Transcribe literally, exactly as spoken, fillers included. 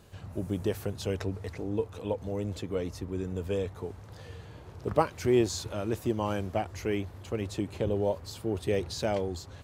will be different, so it'll, it'll look a lot more integrated within the vehicle. The battery is a lithium ion battery, twenty-two kilowatts, forty-eight cells.